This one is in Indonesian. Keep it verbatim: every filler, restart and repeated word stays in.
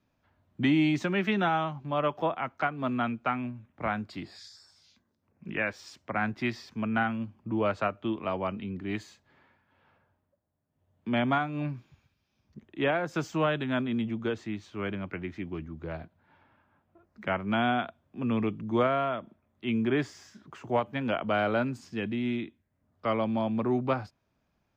Di semifinal, Maroko akan menantang Prancis. Yes, Prancis menang dua satu lawan Inggris. Memang ya sesuai dengan ini juga sih, sesuai dengan prediksi gue juga. Karena menurut gue Inggris squadnya nggak balance, jadi kalau mau merubah